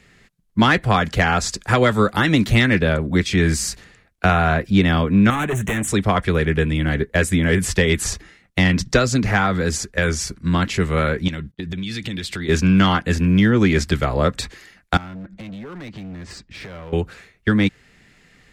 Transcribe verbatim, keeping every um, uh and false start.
my podcast. However, I'm in Canada, which is, uh, you know, not as densely populated in the United as the United States, and doesn't have as as much of a, you know, the music industry is not as nearly as developed. Um, and you're making this show. You're making